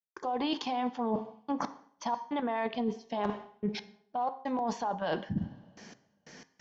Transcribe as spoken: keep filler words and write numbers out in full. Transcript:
Gotti came from a working-class Italian-American family in a Baltimore suburb.